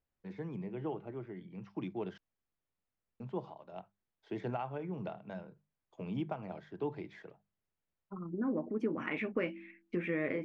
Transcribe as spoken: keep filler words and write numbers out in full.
本身你那个肉它就是已经处理过的，已经做好的，随时拿回来用的，那统一半个小时都可以吃了。啊，那我估计我还是会就是